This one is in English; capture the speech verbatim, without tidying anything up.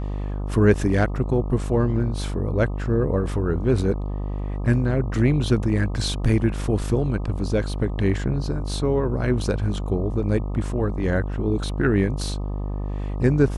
for a theatrical performance, for a lecture, or for a visit, and now dreams of the anticipated fulfillment of his expectations, and so arrives at his goal the night before the actual experience, in the